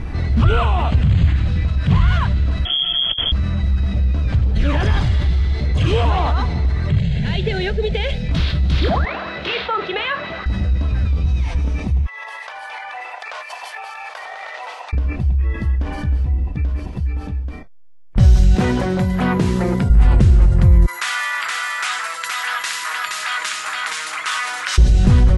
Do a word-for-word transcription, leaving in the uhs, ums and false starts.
相手をよく見て。一本決めよ。